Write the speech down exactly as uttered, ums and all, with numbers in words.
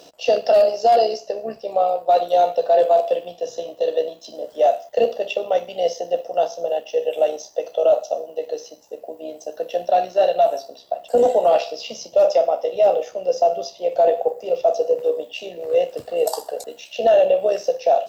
Centralizarea este ultima variantă care va permite să interveniți imediat. Cred că cel mai bine este să depun asemenea cereri la inspectorat sau unde găsiți de cuvință, că centralizare n-aveți cum să faceți. Că nu cunoașteți și situația materială și unde s-a dus fiecare copil față de domiciliu, et cetera et cetera. Deci cine are nevoie să ceară.